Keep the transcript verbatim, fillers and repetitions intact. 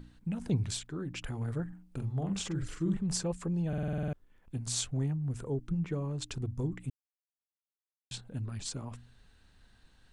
Nothing discouraged, however, the monster threw himself from the ice and swam with open jaws to the boat and myself.